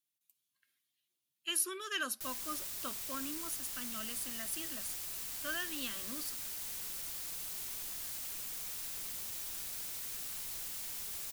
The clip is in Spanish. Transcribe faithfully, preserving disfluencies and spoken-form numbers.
Es uno de los pocos topónimos españoles en las islas, todavía en uso.